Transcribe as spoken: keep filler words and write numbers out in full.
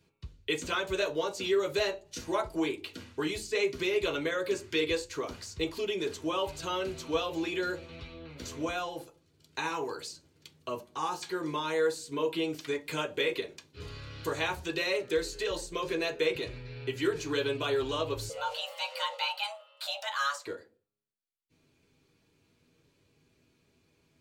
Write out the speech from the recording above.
It's time for that once-a-year event, Truck Week, where you save big on America's biggest trucks, including the twelve-ton, twelve-liter, twelve hours of Oscar Mayer smoking thick-cut bacon. For half the day, they're still smoking that bacon. If you're driven by your love of smoky thick-cut bacon, keep it Oscar.